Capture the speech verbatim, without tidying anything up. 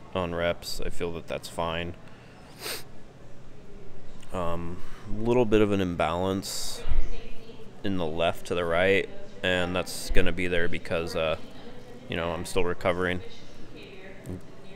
on reps. I feel that that's fine. Um, a little bit of an imbalance in the left to the right, and that's going to be there because, uh, you know, I'm still recovering.